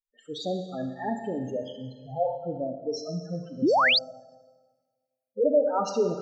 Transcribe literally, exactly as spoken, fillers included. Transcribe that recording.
for some time after ingestion to help prevent this uncomfortable side effect. What about osteo